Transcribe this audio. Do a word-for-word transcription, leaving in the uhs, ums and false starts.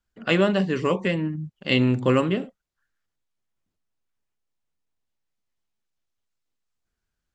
¿Hay bandas de rock en, en Colombia?